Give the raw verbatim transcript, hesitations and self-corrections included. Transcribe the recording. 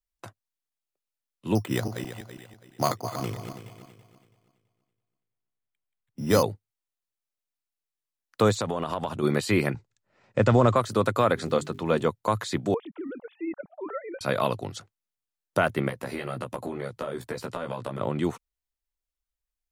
Lukijalle ja maakohaniin. Jou. Toissa vuonna havahduimme siihen, että vuonna kaksituhattakahdeksantoista tulee jo kaksi vuosikymmentä siitä, kun Raina sai alkunsa. Päätimme, että hienoin tapa kunnioittaa yhteistä taivaltamme on juhla.